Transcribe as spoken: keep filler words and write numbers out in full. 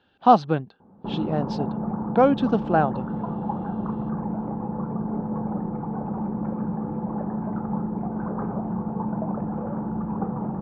"Husband," she answered, "go to the flounder."